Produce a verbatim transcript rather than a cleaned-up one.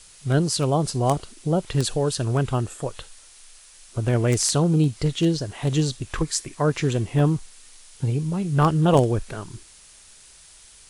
Then Sir Launcelot left his horse and went on foot. But there lay so many ditches and hedges betwixt the archers and him, that he might not meddle with them.